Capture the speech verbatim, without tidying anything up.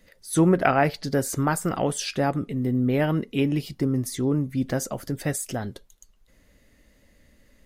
Somit erreichte das Massenaussterben in den Meeren ähnliche Dimensionen wie das auf dem Festland.